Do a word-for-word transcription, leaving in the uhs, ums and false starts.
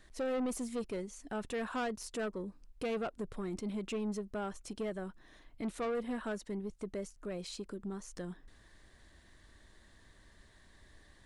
Sorry, Missus Vickers, after a hard struggle, gave up the point and her dreams of Bath together, and followed her husband with the best grace she could muster.